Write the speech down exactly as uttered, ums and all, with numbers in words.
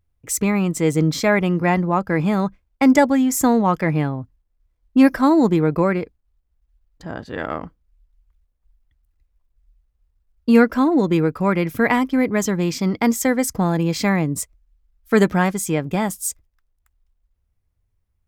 Experiences in Sheridan Grand Walker Hill and W Seoul Walker Hill. Your call will be recorded. Your call will be recorded for accurate reservation and service quality assurance. For the privacy of guests,